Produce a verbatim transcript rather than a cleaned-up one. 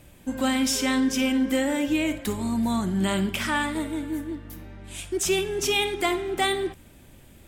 不管相见的夜多么难看，简简单单